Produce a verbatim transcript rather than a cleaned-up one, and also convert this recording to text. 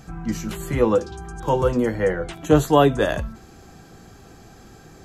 You should feel it pulling your hair, just like that.